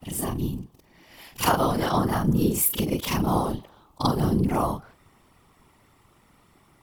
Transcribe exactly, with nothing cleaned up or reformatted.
زمین. توان آنم نیست که به کمال آنان را